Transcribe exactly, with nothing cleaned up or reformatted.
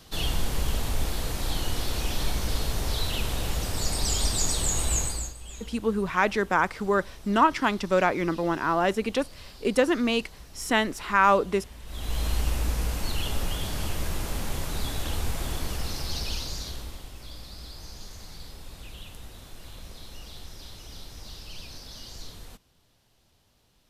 People who had your back, who were not trying to vote out your number one allies. Like, it just, it doesn't make sense how this.